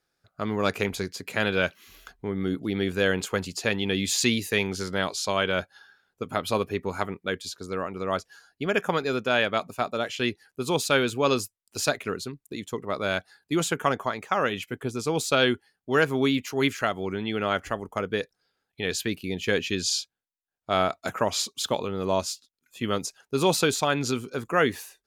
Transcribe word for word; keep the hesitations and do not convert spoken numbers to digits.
I mean, when I came to, to Canada, when we moved, we moved there in twenty ten, you know, you see things as an outsider that perhaps other people haven't noticed because they're under their eyes. You made a comment the other day about the fact that actually there's also, as well as the secularism that you've talked about there, you also kind of quite encouraged, because there's also, wherever we, we've travelled, and you and I have travelled quite a bit, you know, speaking in churches uh, across Scotland in the last few months, there's also signs of, of growth